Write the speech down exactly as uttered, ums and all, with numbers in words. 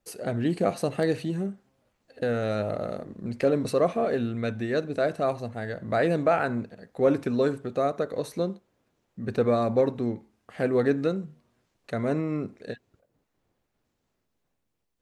أمريكا أحسن حاجة فيها، آه، بنتكلم بصراحة الماديات بتاعتها أحسن حاجة، بعيدا بقى عن كواليتي اللايف بتاعتك أصلا بتبقى برضو حلوة جدا كمان.